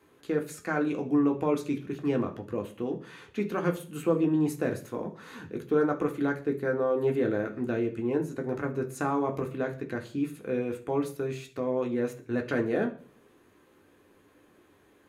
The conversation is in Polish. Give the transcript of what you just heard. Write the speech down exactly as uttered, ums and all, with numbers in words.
w skali ogólnopolskiej, których nie ma po prostu, czyli trochę w dosłownie ministerstwo, które na profilaktykę no, niewiele daje pieniędzy. Tak naprawdę cała profilaktyka H I V w Polsce to jest leczenie.